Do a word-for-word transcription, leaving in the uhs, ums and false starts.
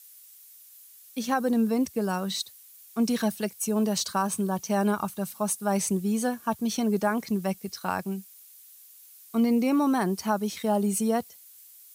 Ich habe dem Wind gelauscht, und die Reflexion der Straßenlaterne auf der frostweißen Wiese hat mich in Gedanken weggetragen. Und in dem Moment habe ich realisiert,